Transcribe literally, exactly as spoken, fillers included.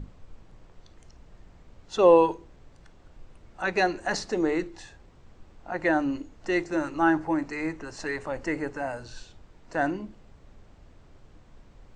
So I can estimate, I can take the nine point eight, let's say if I take it as ten,